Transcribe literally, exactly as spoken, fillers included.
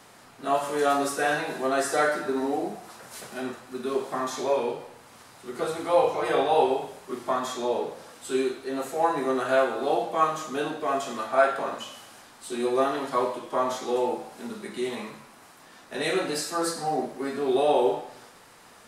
Now for your understanding, when I started the move and we do a punch low, because we go high or low, we punch low. So you, in a form you're going to have a low punch, middle punch and a high punch. So you're learning how to punch low in the beginning. And even this first move we do low,